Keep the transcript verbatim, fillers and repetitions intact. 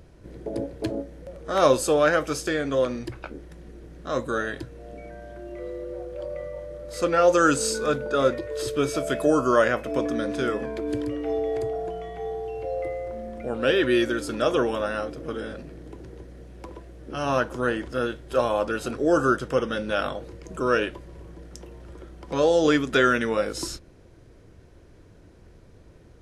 Oh, so I have to stand on... Oh, great. So now there's a, a specific order I have to put them in, too. Or maybe there's another one I have to put in. Ah, great. The, ah, there's an order to put them in now. Great. Well, I'll leave it there anyways.